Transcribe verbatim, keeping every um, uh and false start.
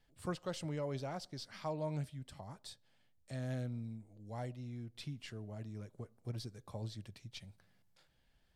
First question we always ask is, how long have you taught? And why do you teach, or why do you like, what, what is it that calls you to teaching?